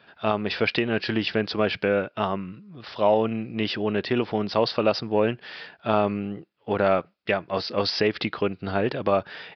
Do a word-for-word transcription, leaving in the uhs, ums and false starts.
Ähm, ich verstehe natürlich, wenn zum Beispiel ähm, Frauen nicht ohne Telefon das Haus verlassen wollen, ähm, oder ja, aus, aus Safety-Gründen halt, aber